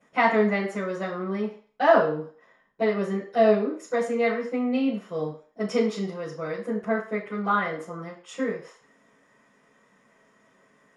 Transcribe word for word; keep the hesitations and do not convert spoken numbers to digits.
Catherine's answer was only, "Oh," but it was an "oh" expressing everything needful, attention to his words and perfect reliance on their truth.